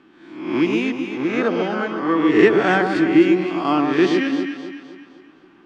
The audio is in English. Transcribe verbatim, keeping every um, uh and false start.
We need, we need a moment where we get back to being on mission.